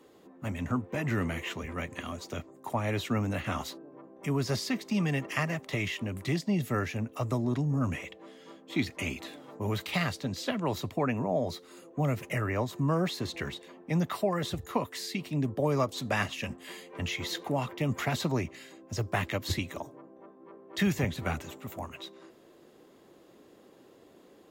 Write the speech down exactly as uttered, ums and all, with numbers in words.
I'm in her bedroom, actually, right now. It's the quietest room in the house. It was a sixty-minute adaptation of Disney's version of The Little Mermaid. She's eight, but was cast in several supporting roles, one of Ariel's Mer sisters, in the chorus of cooks seeking to boil up Sebastian, and she squawked impressively as a backup seagull. Two things about this performance.